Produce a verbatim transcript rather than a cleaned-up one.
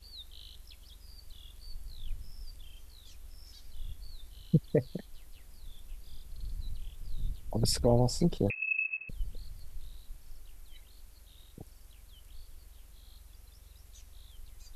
Abi sıkamazsın ki.